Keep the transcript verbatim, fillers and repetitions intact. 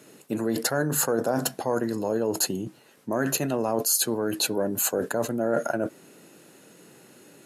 In return for that party loyalty, Martin allowed Stewart to run for governor and a